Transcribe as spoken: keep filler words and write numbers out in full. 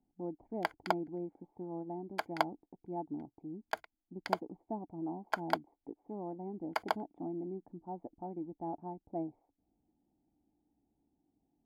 Lord Thrift made way for Sir Orlando Drought at the Admiralty, because it was felt on all sides that Sir Orlando could not join the new composite party without high place.